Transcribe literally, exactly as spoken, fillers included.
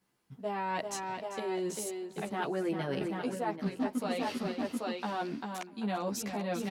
that, that is, is not willy-nilly. Exactly. That's like, that's like, um, um, you know, kind of